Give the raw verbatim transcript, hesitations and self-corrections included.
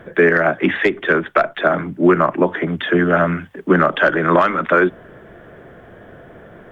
They're uh, effective, but um, we're not looking to, um, we're not totally in alignment with those.